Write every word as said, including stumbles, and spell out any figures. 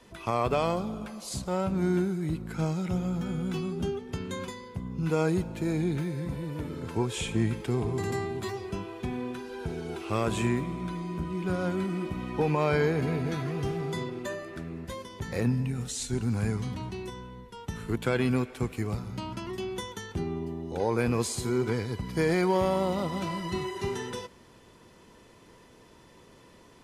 肌寒いから抱いてほしいと恥じらうお前遠慮するなよ二人の時は俺のすべては